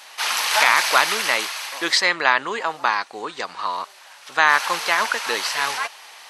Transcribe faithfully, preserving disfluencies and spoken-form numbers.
Cả quả núi này được xem là núi ông bà của dòng họ và con cháu các đời sau.